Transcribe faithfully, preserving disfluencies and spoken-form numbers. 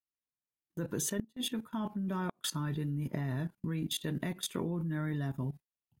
The percentage of carbon dioxide in the air reached an extraordinary level.